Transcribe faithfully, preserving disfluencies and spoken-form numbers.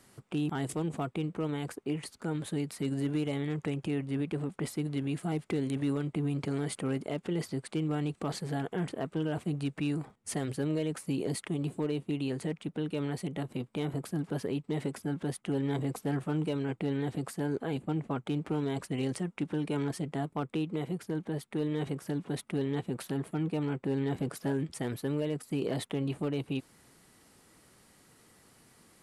iPhone fourteen Pro Max. It comes with six G B RAM and twenty-eight G B to fifty-six G B, five twelve G B, one T B internal storage. Apple A sixteen bionic processor and Apple graphic G P U. Samsung Galaxy S twenty-four F E D L set triple camera setup, fifty megapixel plus eight megapixel plus twelve megapixel front camera, twelve megapixel. iPhone fourteen Pro Max real set triple camera setup, forty-eight megapixel plus twelve megapixel plus twelve megapixel front camera, twelve megapixel. Samsung Galaxy S twenty-four F E